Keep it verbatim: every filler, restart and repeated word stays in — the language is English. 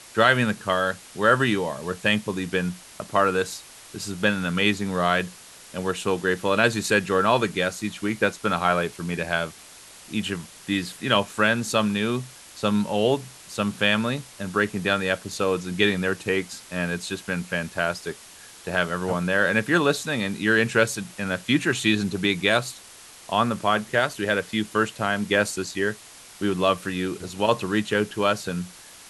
driving the car, wherever you are. We're thankful that you've been a part of this. This has been an amazing ride, and we're so grateful. And as you said, Jordan, all the guests each week, that's been a highlight for me to have each of these, you know, friends, some new, some old, some family, and breaking down the episodes and getting their takes. And it's just been fantastic to have everyone there. And if you're listening and you're interested in a future season to be a guest on the podcast, we had a few first-time guests this year. We would love for you as well to reach out to us and